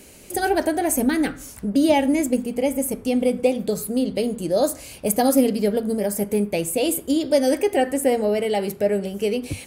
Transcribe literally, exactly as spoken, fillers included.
Estamos rematando la semana, viernes veintitrés de septiembre del dos mil veintidós. Estamos en el videoblog número setenta y seis. Y bueno, ¿de qué trata este de mover el avispero en LinkedIn?